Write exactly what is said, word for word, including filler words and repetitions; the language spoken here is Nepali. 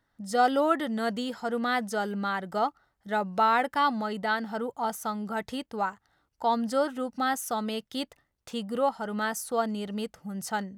जलोढ नदीहरूमा जलमार्ग र बाढका मैदानहरू असङ्गठित वा कमजोर रूपमा समेकित थिग्रोहरूमा स्वनिर्मित हुन्छन्।